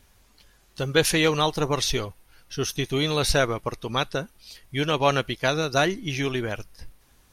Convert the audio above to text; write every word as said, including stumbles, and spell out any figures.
També feia una altra versió, substituint la ceba per tomata i una bona picada d'all i julivert.